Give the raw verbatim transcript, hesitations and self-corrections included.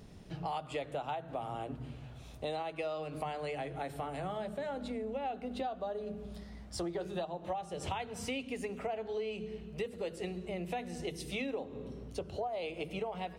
object to hide behind. And I go and finally I, I find, oh, I found you. Wow, good job, buddy. So we go through that whole process. Hide and seek is incredibly difficult. It's in, in fact, it's, it's futile to play if you don't have